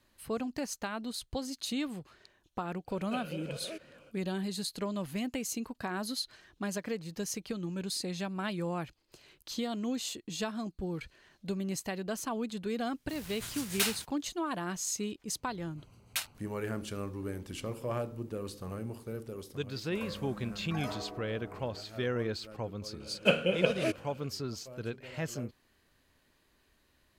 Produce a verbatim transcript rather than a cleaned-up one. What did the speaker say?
foram testados positivo para o coronavírus. O Irã registrou noventa e cinco casos, mas acredita-se que o número seja maior. Kianush Jahanpour, do Ministério da Saúde do Irã, prevê que o vírus continuará se espalhando. The disease will continue to spread across various provinces, even in provinces that it hasn't